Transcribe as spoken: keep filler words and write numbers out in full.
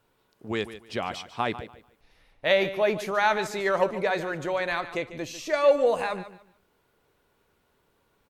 with Josh Heupel. Hey, Clay Travis here. Hope you guys are enjoying Outkick. The show will have